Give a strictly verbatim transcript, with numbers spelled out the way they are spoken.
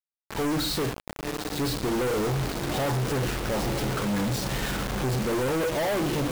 post just below positive positive comments just below, or you can